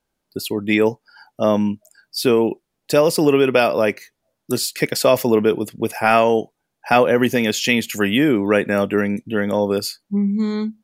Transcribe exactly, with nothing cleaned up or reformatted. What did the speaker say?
this ordeal. Um, so tell us a little bit about, like, let's kick us off a little bit with, with how, how everything has changed for you right now during, during all this. Mm-hmm.